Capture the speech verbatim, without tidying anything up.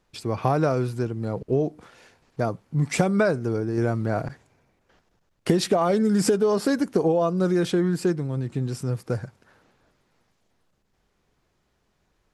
İşte ben hala özlerim ya. O ya mükemmeldi böyle İrem ya. Keşke aynı lisede olsaydık da o anları yaşayabilseydim on ikinci sınıfta.